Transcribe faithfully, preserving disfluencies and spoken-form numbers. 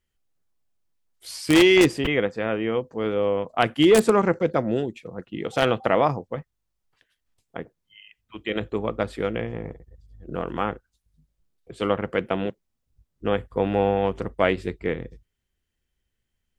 Sí, sí, gracias a Dios puedo. Aquí eso lo respetan mucho, aquí, o sea, en los trabajos, pues. Aquí tú tienes tus vacaciones normal, eso lo respetan mucho. No es como otros países que,